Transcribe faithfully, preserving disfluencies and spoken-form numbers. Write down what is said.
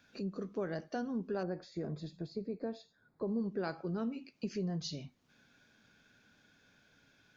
que incorpora tant un pla d'accions específiques com un pla econòmic i financer.